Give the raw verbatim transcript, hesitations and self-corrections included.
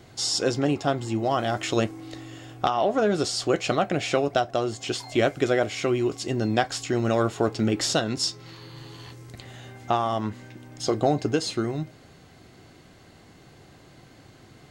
as many times as you want, actually. Uh, over there is a switch. I'm not going to show what that does just yet, because I got to show you what's in the next room in order for it to make sense. Um, so go into this room.